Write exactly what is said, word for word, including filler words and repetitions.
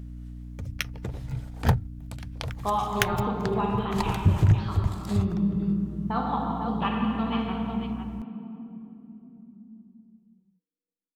ก็มีความสุขทุกวันผ่านแอปใช่ไหมคะอืมแล้วของแล้วกันต้องไหมคะต้องไหมคะ